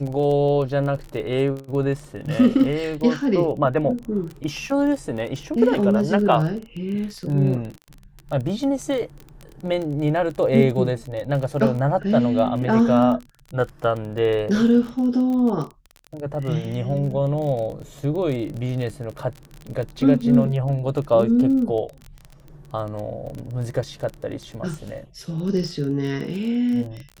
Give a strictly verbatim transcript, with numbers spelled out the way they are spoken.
語じゃなくて英語ですね。英語とまあでも一緒ですね。一緒ぐらいかな。なんか、えすごい。うんまあ、ビジネス面になると英語ですね。なんかそれを習ったのがアメリカだったんで、なるほど。なんか多分日本語のすごいビジネスのかガッチガチの日本語とかは結構、うん、あの難しかったりしますね。そうですよね。えーうん